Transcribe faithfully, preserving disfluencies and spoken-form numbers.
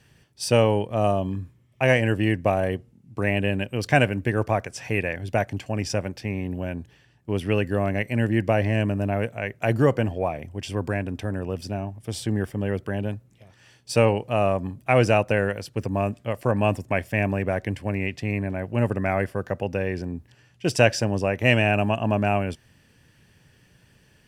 So um, I got interviewed by Brandon. It was kind of in BiggerPockets' heyday. It was back in twenty seventeen when it was really growing. I interviewed by him, and then I, I, I grew up in Hawaii, which is where Brandon Turner lives now. I assume you're familiar with Brandon. Yeah. So um, I was out there with a month uh, for a month with my family back in twenty eighteen, and I went over to Maui for a couple of days and just texted him, was like, "Hey man, I'm I'm on Maui."